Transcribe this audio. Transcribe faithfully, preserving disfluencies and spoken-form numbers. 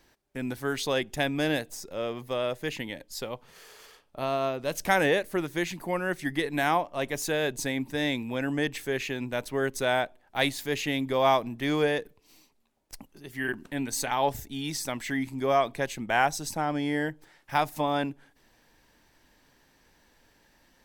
in the first like ten minutes of uh, fishing it. So uh, that's kind of it for the fishing corner. If you're getting out, like I said, same thing. Winter midge fishing, that's where it's at. Ice fishing, go out and do it. If you're in the southeast, I'm sure you can go out and catch some bass this time of year. Have fun.